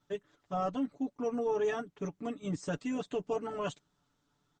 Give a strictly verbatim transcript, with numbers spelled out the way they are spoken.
Adam hukuklarını koruyan Türkmen İnisiyativ Toparının başkanı